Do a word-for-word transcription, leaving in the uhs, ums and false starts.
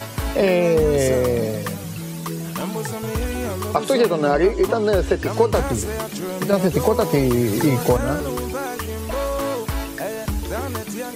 Ε, αυτό για τον Άρη ήταν θετικότατη, ήταν θετικότατη η εικόνα.